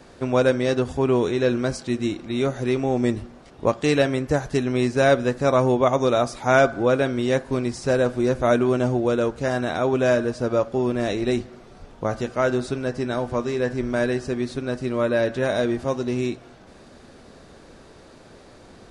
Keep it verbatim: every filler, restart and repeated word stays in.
ولم يدخلوا إلى المسجد ليحرموا منه. وقيل من تحت الميزاب ذكره بعض الأصحاب ولم يكن السلف يفعلونه ولو كان أولى لسبقونا إليه. واعتقاد سنة أو فضيلة ما ليس بسنة ولا جاء بفضله